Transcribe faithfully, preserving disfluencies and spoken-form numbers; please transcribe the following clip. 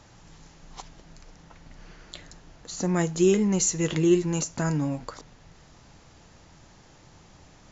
самодельный сверлильный станок